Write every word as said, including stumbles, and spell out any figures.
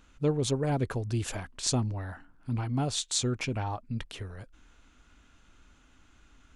There was a radical defect somewhere, and I must search it out and cure it.